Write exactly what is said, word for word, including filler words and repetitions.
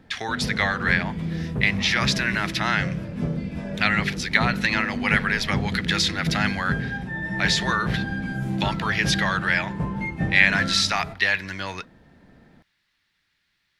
towards the guardrail, and just in enough time, I don't know if it's a God thing, I don't know, whatever it is, but I woke up just enough time where I swerved, bumper hits guardrail, and I just stopped dead in the middle of the